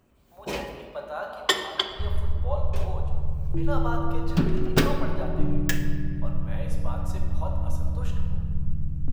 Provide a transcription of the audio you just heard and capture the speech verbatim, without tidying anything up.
मुझे नहीं पता कि भारतीय फुटबॉल कोच बिना बात के झगड़े क्यों पड़ जाते हैं और मैं इस बात से बहुत असंतुष्ट हूँ।